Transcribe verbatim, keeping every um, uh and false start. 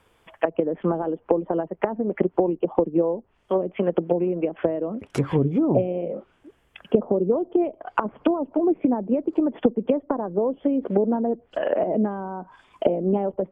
και σε μεγάλες πόλεις, αλλά σε κάθε μικρή πόλη και χωριό. Αυτό έτσι είναι το πολύ ενδιαφέρον. Και χωριό. Ε, και χωριό και αυτό ας πούμε συναντιέται και με τις τοπικές παραδόσεις. Μπορεί να είναι ένα, ε, μια